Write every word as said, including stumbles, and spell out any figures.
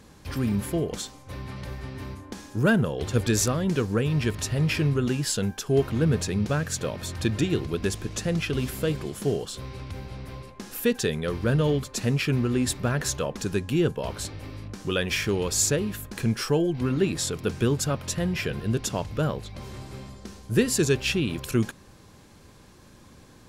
Dreamforce. Renault have designed a range of tension release and torque limiting backstops to deal with this potentially fatal force. Fitting a Renault tension release backstop to the gearbox will ensure safe, controlled release of the built-up tension in the top belt. This is achieved through